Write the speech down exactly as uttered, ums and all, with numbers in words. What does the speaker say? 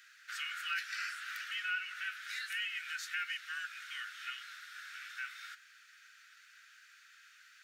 So it's like, I mean, I don't have to stay in this heavy burden part, no. I don't have to.